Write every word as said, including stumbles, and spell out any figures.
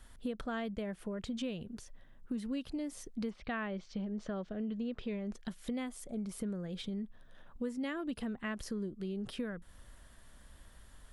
He applied therefore to James, whose weakness, disguised to himself under the appearance of finesse and dissimulation, was now become absolutely incurable.